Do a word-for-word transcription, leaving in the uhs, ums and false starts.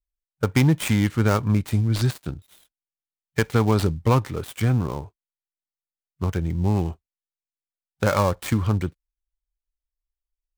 have been achieved without meeting resistance. Hitler was a bloodless general. Not anymore. There are two hundred